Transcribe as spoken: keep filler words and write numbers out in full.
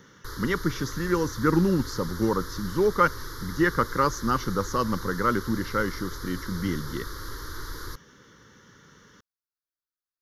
Мне посчастливилось вернуться в город Сидзуока, где как раз наши досадно проиграли ту решающую встречу Бельгии.